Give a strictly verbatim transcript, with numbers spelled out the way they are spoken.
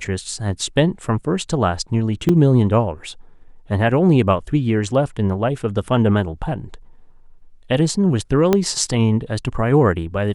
actress had spent from first to last nearly two million dollars and had only about three years left in the life of the fundamental patent. Edison was thoroughly sustained as to priority by the